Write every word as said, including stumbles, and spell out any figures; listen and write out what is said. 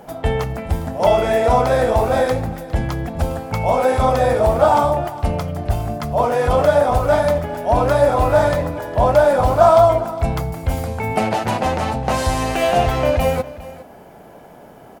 Ole, ole, ole. Ole, ole, ole. Ole, ole, ole. Ole, ole, ole, ole.